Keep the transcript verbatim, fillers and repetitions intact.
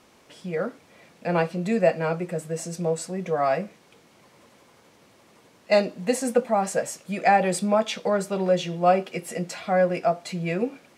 here, and I can do that now because this is mostly dry. And this is the process. You add as much or as little as you like. It's entirely up to you.